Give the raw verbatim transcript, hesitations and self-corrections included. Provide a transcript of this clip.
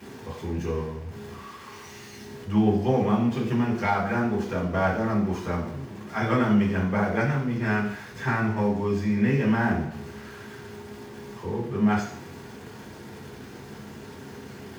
وقتی اونجا دوم همونطور که من قبلا گفتم بعدا هم گفتم الان هم میگم بعدا هم میگم تنها گزینه من خب به مست...